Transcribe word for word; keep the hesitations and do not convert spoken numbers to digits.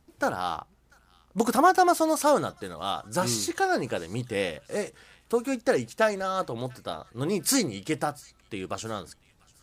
たら僕たまたまそのサウナっていうのは雑誌か何かで見て、うん、え東京行ったら行きたいなと思ってたのについに行けたっていう場所なんです